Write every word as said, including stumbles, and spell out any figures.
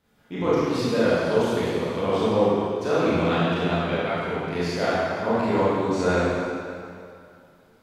Vypočujte si teraz zostrih tohto rozhovoru, celý ho nájdete na webe Aktuálne dot es ká. Roky rokujúce.